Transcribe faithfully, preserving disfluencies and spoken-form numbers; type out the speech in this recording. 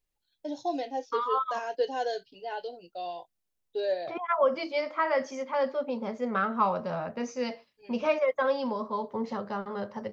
但是后面他其实大家对他的评价都很高。对对啊，我就觉得他的其实他的作品还是蛮好的，但是你看一下张艺谋和冯小刚的他的